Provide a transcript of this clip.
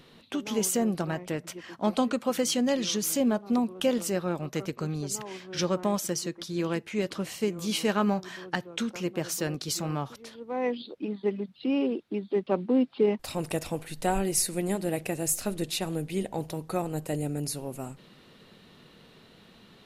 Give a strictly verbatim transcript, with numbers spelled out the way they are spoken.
toutes les scènes dans ma tête. En tant que professionnelle, je sais maintenant quelles erreurs ont été commises. Je repense à ce qui aurait pu être fait différemment, à toutes les personnes qui sont mortes. trente-quatre ans plus tard, les souvenirs de la catastrophe de Tchernobyl hantent encore Natalia Manzurova.